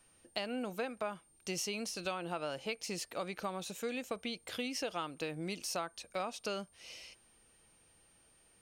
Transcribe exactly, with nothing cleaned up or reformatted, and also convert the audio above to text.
anden november. Det seneste døgn har været hektisk, og vi kommer selvfølgelig forbi kriseramte, mildt sagt, Ørsted.